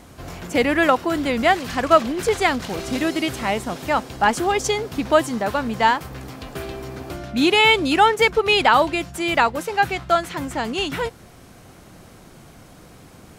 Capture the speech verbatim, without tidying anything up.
재료를 넣고 흔들면 가루가 뭉치지 않고 재료들이 잘 섞여 맛이 훨씬 깊어진다고 합니다. 미래엔 이런 제품이 나오겠지라고 생각했던 상상이 현